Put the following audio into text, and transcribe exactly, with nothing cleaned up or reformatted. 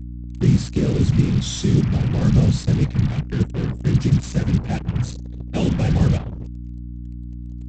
Freescale is being sued by Marvell Semiconductor for infringing seven patents held by Marvell.